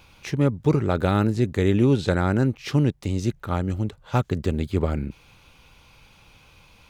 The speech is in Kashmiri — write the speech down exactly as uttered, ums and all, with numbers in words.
چھ مےٚ بُرٕ لگان ز گھریلو زنانن چھنہٕ تہنٛزِ کامہ ہنٛد حق دنہٕ یوان۔